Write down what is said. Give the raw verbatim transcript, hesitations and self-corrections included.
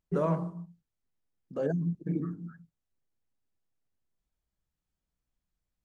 اه ضيعت.